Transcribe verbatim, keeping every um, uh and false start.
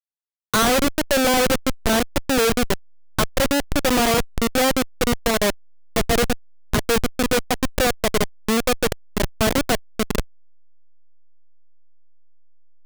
ആയിരത്തി തൊള്ളായിരത്തി നാൽപ്പത്തി ഏഴിൽ അപ്രതീക്ഷിതമായ അദ്ദേഹത്തിന്റെ സഹപ്രവർത്തകർ